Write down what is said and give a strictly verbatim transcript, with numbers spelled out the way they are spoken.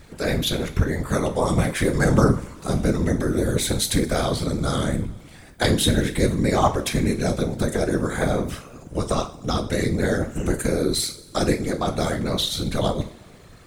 Thames Center is pretty incredible. I'm actually a member. I've been a member there since two thousand nine. Thames Center has given me opportunity I don't think I'd ever have without not being there, because I didn't get my diagnosis until I was